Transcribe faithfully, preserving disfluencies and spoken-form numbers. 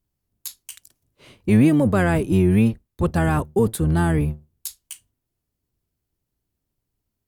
Iri mụbara iri pụtara otu narị.